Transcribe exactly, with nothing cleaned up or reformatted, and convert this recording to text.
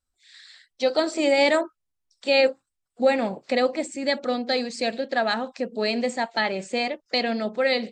Yo considero que, bueno, creo que sí de pronto hay ciertos trabajos que pueden desaparecer, pero no por el